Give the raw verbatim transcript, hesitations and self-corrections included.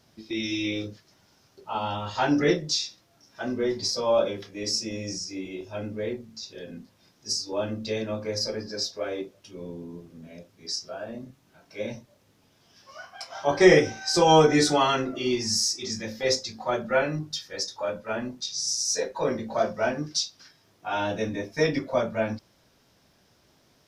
uh, one hundred, one hundred, so if this is uh, one hundred and this is one ten, okay, so let's just try to make this line, okay. Okay, so this one is, it is the first quadrant, first quadrant, second quadrant, uh, then the third quadrant.